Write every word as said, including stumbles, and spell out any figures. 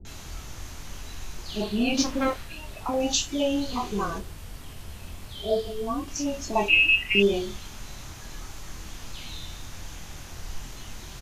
The beautiful pink orange flame of light overlighting like green.